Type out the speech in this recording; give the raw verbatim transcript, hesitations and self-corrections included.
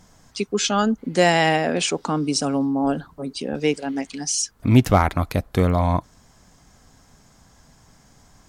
típusan, de sokan bizalommal, hogy végre meg lesz. Mit várnak ettől a